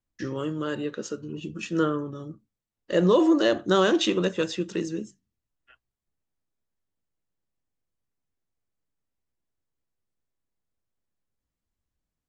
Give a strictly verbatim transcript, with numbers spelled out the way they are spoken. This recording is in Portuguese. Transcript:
João e Maria Caçadores de Bruxas. Não, não. É novo, né? Não, é antigo, né? Que já assistiu três vezes.